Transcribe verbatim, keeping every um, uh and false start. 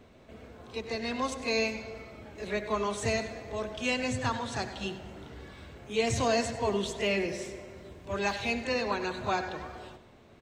que tenemos que reconocer por quién estamos aquí. Y eso es por ustedes, por la gente de Guanajuato.